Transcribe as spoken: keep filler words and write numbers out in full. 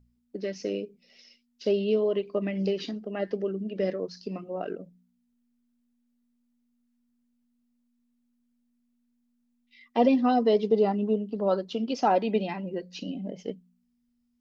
जैसे चाहिए हो रिकमेंडेशन तो मैं तो बोलूंगी बेरोज की मंगवा लो। अरे हाँ, वेज बिरयानी भी उनकी बहुत अच्छी, उनकी सारी बिरयानी अच्छी हैं वैसे।